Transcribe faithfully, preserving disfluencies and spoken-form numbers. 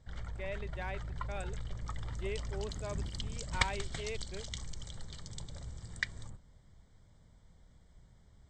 कयल जाइत छल जे ओसभ सी आइ एक